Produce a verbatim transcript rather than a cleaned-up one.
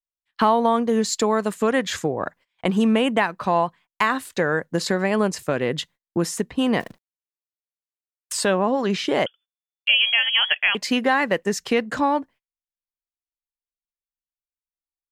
How long to store the footage for? And he made that call after the surveillance footage was subpoenaed. So, holy shit. I T guy that this kid called,